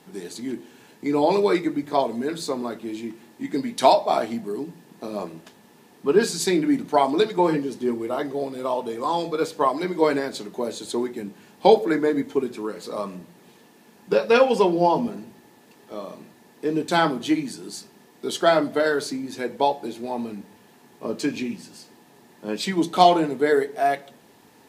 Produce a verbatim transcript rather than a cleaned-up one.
this. You, you know, the only way you can be called a minister to something like this, you, you can be taught by a Hebrew. Um, but this seems to be the problem. Let me go ahead and just deal with it. I can go on it all day long, but that's the problem. Let me go ahead and answer the question so we can hopefully maybe put it to rest. Um, th- there was a woman um, in the time of Jesus. The scribes and Pharisees had brought this woman uh, to Jesus. And she was caught in the very act